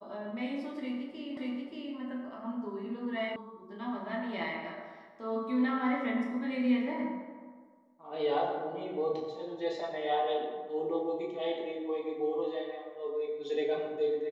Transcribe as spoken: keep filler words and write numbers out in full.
और मैं ये सोच रही थी कि रही थी कि मतलब हम दो ही लोग रहे तो उतना मजा नहीं आएगा। तो क्यों ना हमारे फ्रेंड्स को भी ले लिया जाए। हाँ यार, क्यों नहीं, बहुत अच्छा सजेशन है यार। दो लोगों की क्या ही ट्रिप होएगी, बोर हो जाएंगे हम लोग एक दूसरे का मुंह देखते।